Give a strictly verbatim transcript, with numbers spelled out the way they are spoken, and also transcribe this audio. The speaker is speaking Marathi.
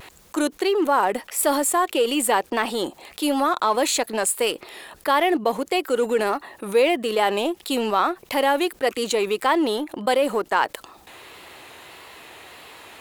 कृत्रिम वाढ सहसा केली जात नाही किंवा आवश्यक नसते, कारण बहुतेक रुग्ण वेळ दिल्याने किंवा ठराविक प्रतिजैविकांनी बरे होतात.